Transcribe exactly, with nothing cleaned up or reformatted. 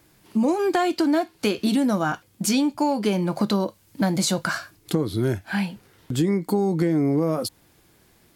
問題となっているのは人口減のことなんでしょうか。そうですね、はい、人口減は